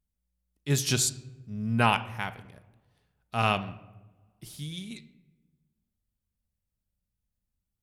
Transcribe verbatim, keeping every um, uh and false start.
is just not having it. Um, he